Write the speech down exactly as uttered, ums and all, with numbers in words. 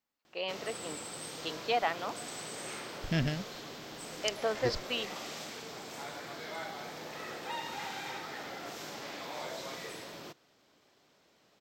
que entre quien, quien quiera, ¿no? Uh-huh. Entonces, sí.